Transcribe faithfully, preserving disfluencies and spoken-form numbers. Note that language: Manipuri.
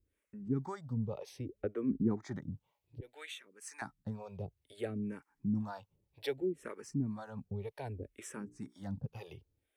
ꯖꯒꯣꯏꯒꯨꯝꯕ ꯑꯁꯤ ꯑꯗꯨꯝ ꯌꯥꯎꯖꯔꯛꯏ꯫ ꯖꯒꯣꯏ ꯁꯥꯕꯁꯤꯅ ꯑꯩꯉꯣꯟꯗ ꯌꯥꯝꯅ ꯅꯨꯡꯉꯥꯏ꯫ ꯖꯒꯣꯏ ꯁꯥꯕꯁꯤꯅ ꯃꯔꯝ ꯑꯣꯏꯔꯀꯥꯟꯗ ꯏꯁꯥꯁꯤ ꯌꯥꯡꯈꯠꯍꯜꯂꯤ꯫